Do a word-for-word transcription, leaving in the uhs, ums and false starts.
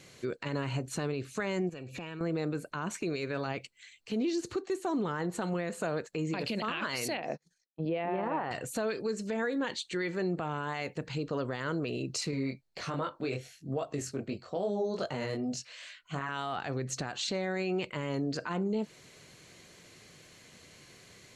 And I had so many friends and family members asking me, they're like, can you just put this online somewhere so it's easy I to can find? Access. Yeah. Yeah. So it was very much driven by the people around me to come up with what this would be called and how I would start sharing. And I never